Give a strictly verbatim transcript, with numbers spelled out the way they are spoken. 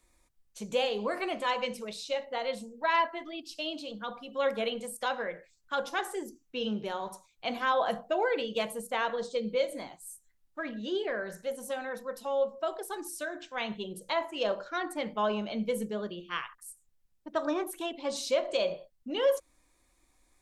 Today, we're going to dive into a shift that is rapidly changing how people are getting discovered, how trust is being built, and how authority gets established in business. For years, business owners were told focus on search rankings, S E O, content volume, and visibility hacks. But the landscape has shifted. News